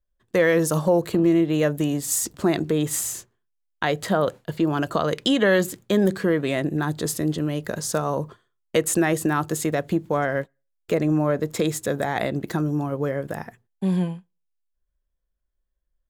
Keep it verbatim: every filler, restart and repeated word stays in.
There is a whole community of these plant-based, I tell, if you want to call it, eaters in the Caribbean, not just in Jamaica. So it's nice now to see that people are getting more of the taste of that and becoming more aware of that. Mm-hmm.